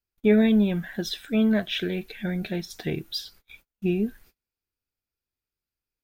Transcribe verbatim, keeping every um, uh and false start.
Uranium has three naturally occurring isotopes: U